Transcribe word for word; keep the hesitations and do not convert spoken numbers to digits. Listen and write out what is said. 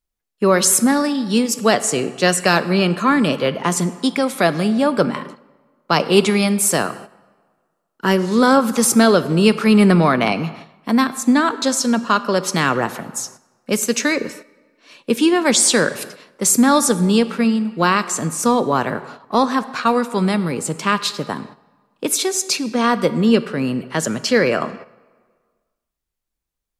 Your smelly, used wetsuit just got reincarnated as an eco-friendly yoga mat. By Adrienne So. I love the smell of neoprene in the morning, and that's not just an Apocalypse Now reference. It's the truth. If you've ever surfed, the smells of neoprene, wax, and salt water all have powerful memories attached to them. It's just too bad that neoprene, as a material,